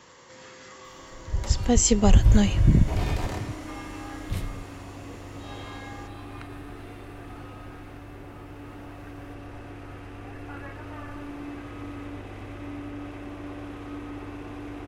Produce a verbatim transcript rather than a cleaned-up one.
Спасибо, родной.